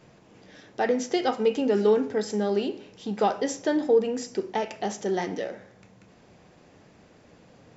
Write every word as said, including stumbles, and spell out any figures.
but instead of making the loan personally he got Eastern Holdings to act as the lender